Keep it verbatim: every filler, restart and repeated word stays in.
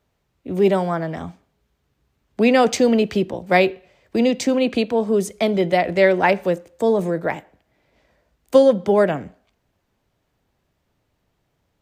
We don't want to know. We know too many people, right? We knew too many people who's ended that, their life with full of regret, full of boredom.